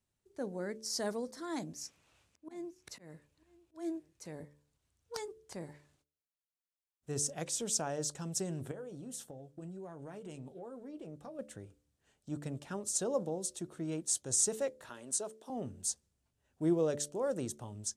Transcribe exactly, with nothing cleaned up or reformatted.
the word several times. Winter, winter, winter. This exercise comes in very useful when you are writing or reading poetry. You can count syllables to create specific kinds of poems. We will explore these poems